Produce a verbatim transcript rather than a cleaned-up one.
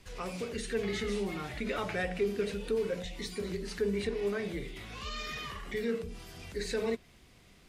आपको इस कंडीशन में होना है, ठीक है। आप बैठ के भी कर सकते हो, इस तरीके इस कंडीशन में होना ये, ठीक है। इससे हमारी